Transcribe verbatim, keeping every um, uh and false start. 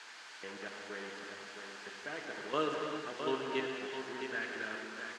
And we got ready to back. That was uploading it, uploading it back it up.